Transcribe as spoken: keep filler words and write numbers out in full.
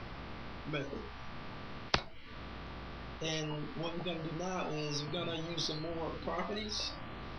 method. And what we're gonna do now is we're gonna use some more properties